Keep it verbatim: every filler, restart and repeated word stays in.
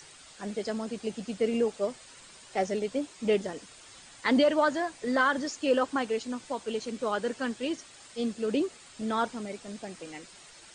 आणि त्याच्यामुळे तिथले कितीतरी लोक काय झाले ते डेड झाले. And there was a large scale of migration of population to other countries including North American continent.